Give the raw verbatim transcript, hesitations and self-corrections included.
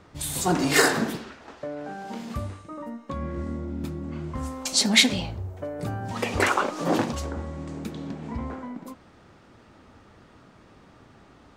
算你狠！什么视频？我给你看啊。